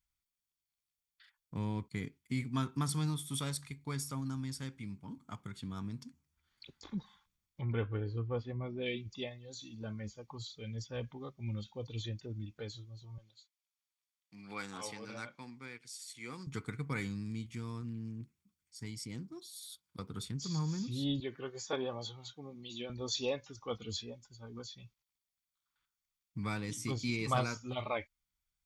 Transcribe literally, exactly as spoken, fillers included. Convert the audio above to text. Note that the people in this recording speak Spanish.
Ok. ¿Y más, más o menos tú sabes qué cuesta una mesa de ping pong aproximadamente? Hombre, pues eso fue hace más de veinte años y la mesa costó en esa época como unos cuatrocientos mil pesos más o menos. Bueno, haciendo una Ahora, conversión, yo creo que por ahí un millón seiscientos, cuatrocientos más o menos. sí, yo creo que estaría más o menos como un millón doscientos, cuatrocientos, algo así. Vale, Y sí, pues y esa más la, la, ra-